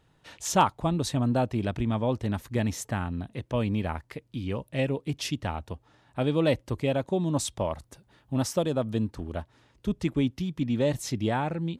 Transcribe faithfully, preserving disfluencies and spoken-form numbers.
Sa, quando siamo andati la prima volta in Afghanistan e poi in Iraq, io ero eccitato. Avevo letto che era come uno sport, una storia d'avventura. Tutti quei tipi diversi di armi